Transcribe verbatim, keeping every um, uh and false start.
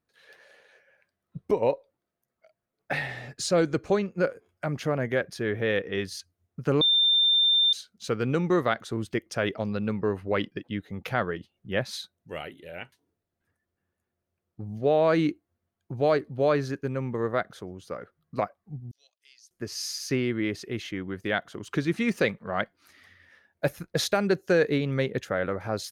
But so the point that I'm trying to get to here is the so the number of axles dictate on the number of weight that you can carry. Yes. Right. Yeah. Why? Why? Why is it the number of axles though? Like, what is the serious issue with the axles? Because if you think right, a, th- a standard thirteen meter trailer has